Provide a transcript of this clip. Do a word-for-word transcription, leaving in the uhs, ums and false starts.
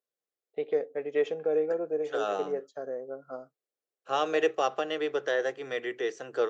ठीक है, मेडिटेशन करेगा तो तेरे हेल्थ के लिए अच्छा। अच्छा रहेगा। हाँ। हाँ, मेरे पापा ने भी बताया था कि मेडिटेशन करो।